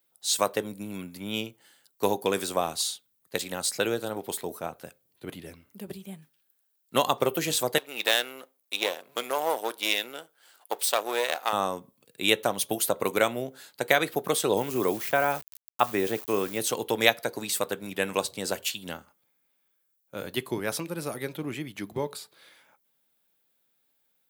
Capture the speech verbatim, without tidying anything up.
svatebním dni kohokoliv z vás, kteří nás sledujete nebo posloucháte. Dobrý den. Dobrý den. No a protože svatební den je mnoho hodin, obsahuje a je tam spousta programů, tak já bych poprosil Honzu Roušara, aby řekl něco o tom, jak takový svatební den vlastně začíná. Děkuji. Já jsem tady za agenturu Živý Jukebox.